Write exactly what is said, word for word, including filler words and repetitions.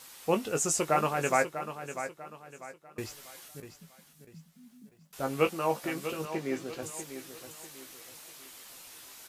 Und es ist sogar noch eine weitere Pflicht. Dann würden auch Geimpfte und Genesene Tests.